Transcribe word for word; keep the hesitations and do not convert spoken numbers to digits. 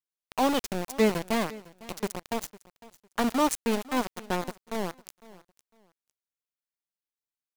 Oniton is really damp, it is impossible, and must be inhabited by the fairies.